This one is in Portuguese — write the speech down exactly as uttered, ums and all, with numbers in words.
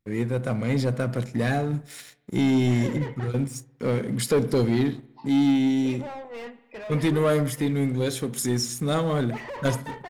vida também, já está partilhado. E, e pronto, uh, gostei de te ouvir e Igualmente, continua a creio. investir no inglês se for preciso. Se não, olha, estás,